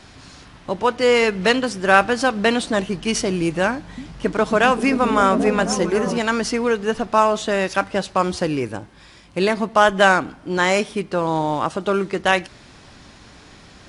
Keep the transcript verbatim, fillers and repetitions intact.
Οπότε μπαίνοντας στην τράπεζα, μπαίνω στην αρχική σελίδα και προχωράω βήμα βήμα τις σελίδες για να είμαι σίγουρη ότι δεν θα πάω σε κάποια spam σελίδα. Ελέγχω πάντα να έχει το, αυτό το λουκετάκι